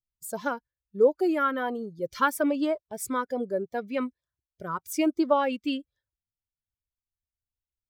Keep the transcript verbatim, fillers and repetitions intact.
सः लोकयानानि यथासमये अस्माकं गन्तव्यं प्राप्स्यन्ति वा इति